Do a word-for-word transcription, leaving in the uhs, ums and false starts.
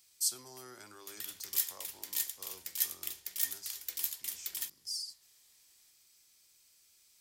similar and related to the problem of the